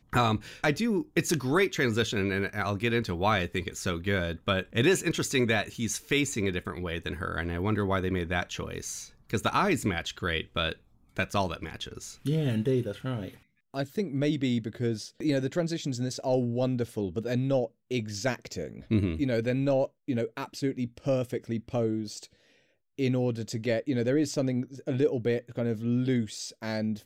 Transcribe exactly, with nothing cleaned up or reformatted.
Um, I do, it's a great transition, and I'll get into why I think it's so good, but it is interesting that he's facing a different way than her, and I wonder why they made that choice. Because the eyes match great, but that's all that matches. Yeah, indeed, that's right. I think maybe because, you know, the transitions in this are wonderful, but they're not exacting. Mm-hmm. You know, they're not, you know, absolutely perfectly posed in order to get, you know, there is something a little bit kind of loose and